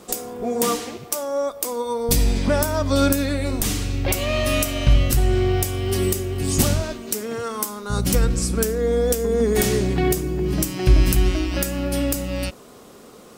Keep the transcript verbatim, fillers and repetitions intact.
Oh, oh, gravity is working against me.